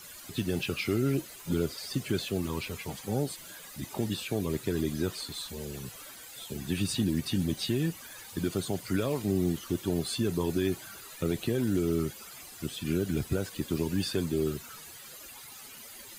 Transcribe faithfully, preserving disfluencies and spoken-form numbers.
quotidienne chercheuse de la situation de la recherche en France, des conditions dans lesquelles elle exerce son, son difficile et utile métier. Et de façon plus large, nous souhaitons aussi aborder avec elle le, le sujet de la place qui est aujourd'hui celle de,